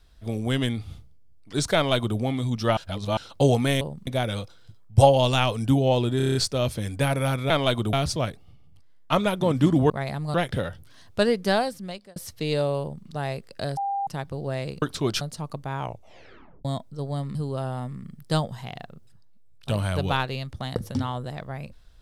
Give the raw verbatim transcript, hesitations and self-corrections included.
When women, it's kind of like with a woman who drops, oh, a man got to ball out and do all of this stuff and da-da-da-da. Kind of like with the it's like, I'm not going to do the work right, I'm gonna correct her. But it does make us feel like a type of way. Work to a tr- talk about well, the women who um don't have, don't like, have the what? body implants and all that, right?